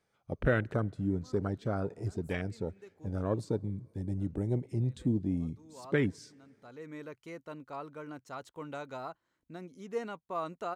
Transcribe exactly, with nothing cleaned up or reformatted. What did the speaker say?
a parent come to you and say, my child is a dancer, and then all of a sudden, and then you bring them into the space. ನನ್ ತಲೆ ಮೇಲಕ್ಕೆ ತನ್ ಕಾಲ್ಗಳ್ನ ಚಾಚ್ಕೊಂಡಾಗ ನಂಗ್ ಇದೇನಪ್ಪ ಅಂತ